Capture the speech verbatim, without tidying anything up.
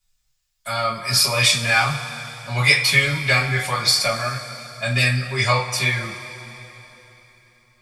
um, installation now, and we'll get two done before the summer, and then we hope to